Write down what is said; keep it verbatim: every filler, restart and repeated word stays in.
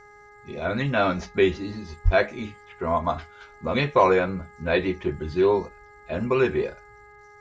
The only known species is Pachystroma longifolium, native to Brazil and Bolivia.